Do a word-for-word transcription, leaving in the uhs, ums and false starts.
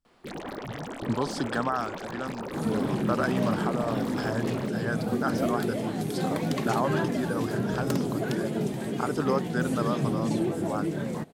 بص، الجامعة تقريبا تعتبر أي مرحلة في حياتي هي تكون أحسن واحدة فيهم بصراحة، لعوامل كتير أوي. يعني حاسس كنت عارف اللي هو كبرنا بقى خلاص، وبعد